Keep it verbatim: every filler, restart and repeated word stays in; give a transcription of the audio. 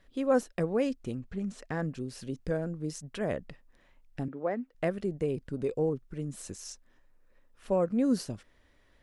He was awaiting Prince Andrew's return with dread, and went every day to the old prince's for news of him.